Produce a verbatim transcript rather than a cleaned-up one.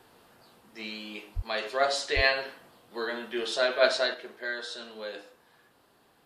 The my thrust stand, we're going to do a side-by-side comparison with